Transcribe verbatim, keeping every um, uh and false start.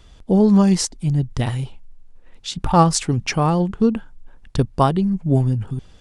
Almost in a day, she passed from childhood to budding womanhood.